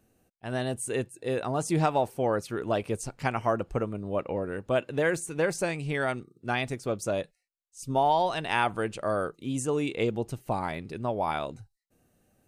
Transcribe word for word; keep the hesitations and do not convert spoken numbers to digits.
And then it's it's it, unless you have all four, it's like it's kind of hard to put them in what order. But there's they're saying here on Niantic's website, small and average are easily able to find in the wild.